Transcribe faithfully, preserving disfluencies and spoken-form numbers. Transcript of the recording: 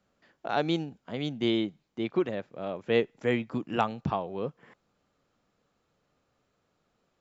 I mean I mean they they could have uh very very good lung power